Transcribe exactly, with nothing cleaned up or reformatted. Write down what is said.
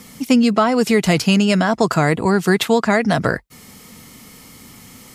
Anything you buy with your Titanium Apple Card or virtual card number.